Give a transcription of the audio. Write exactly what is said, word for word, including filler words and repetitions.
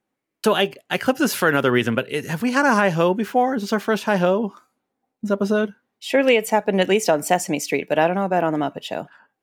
So I I clipped this for another reason, but it, have we had a hi-ho before? Is this our first hi-ho this episode? Surely it's happened at least on Sesame Street, but I don't know about on The Muppet Show.